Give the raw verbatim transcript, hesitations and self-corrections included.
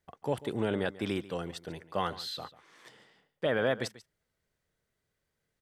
kohti unelmia tilitoimistoni kanssa. www